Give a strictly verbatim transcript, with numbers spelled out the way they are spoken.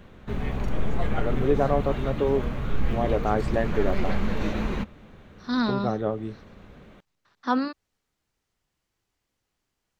अगर मुझे जाना होता तो मैं तो वहाँ जाता, आइसलैंड पे जाता। तुम हाँ। कहाँ जाओगी? हम